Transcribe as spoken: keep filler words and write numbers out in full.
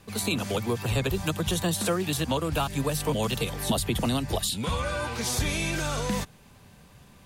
Casino. Void where prohibited. No purchase necessary. Visit moto dot U S for more details. Must be twenty-one plus. Moto Casino.